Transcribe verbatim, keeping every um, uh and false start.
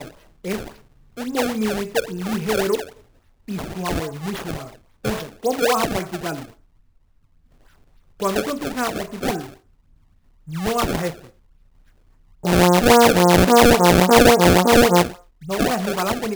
es un movimiento ligero y suave, muy suave. Entonces, ¿cómo vas a practicarlo? Cuando tú empiezas a practicarlo, no hagas esto. No vayas ni para adelante ni